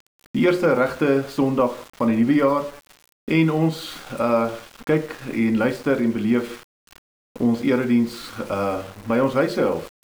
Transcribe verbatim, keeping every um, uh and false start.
die eerste regte Sondag van die nuwe jaar en ons uh, kyk en luister en beleef ons erediens uh, by ons huise of